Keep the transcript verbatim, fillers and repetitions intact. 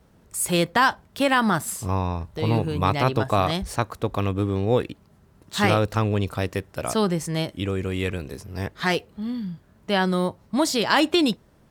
セータケラマスという風になりますね。この股とか柵とかの部分を違う単語に変えてったら、はい、そうですね、いろいろ言えるんですね。はい、うん、であのもし相手に